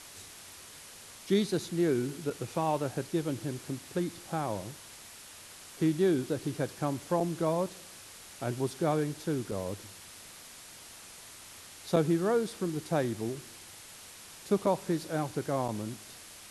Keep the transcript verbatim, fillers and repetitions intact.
Jesus knew that the Father had given him complete power. He knew that he had come from God and was going to God. So he rose from the table, took off his outer garment,